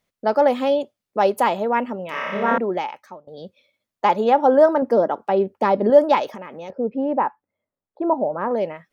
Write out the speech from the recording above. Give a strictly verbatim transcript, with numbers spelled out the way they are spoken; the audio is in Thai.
แล้วก็เลยให้ไว้ใจให้ว่านทำงานให้ว่านดูแลเขานี้แต่ทีนี้พอเรื่องมันเกิดออกไปกลายเป็นเรื่องใหญ่ขนาดนี้คือพี่แบบพี่โมโหมากเลยนะ